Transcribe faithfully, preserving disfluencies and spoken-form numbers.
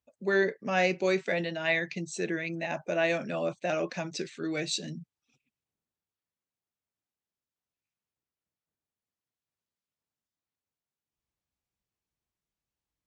We're my boyfriend and I are considering that, but I don't know if that'll come to fruition.